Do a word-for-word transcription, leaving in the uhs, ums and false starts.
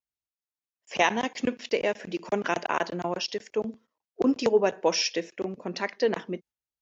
Ferner knüpfte er für die Konrad-Adenauer-Stiftung und die Robert-Bosch-Stiftung Kontakte nach Mitteleuropa.